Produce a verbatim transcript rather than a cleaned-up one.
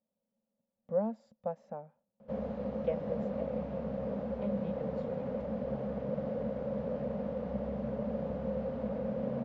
Bras Basah, Campbell's Avenue, and Dido Street.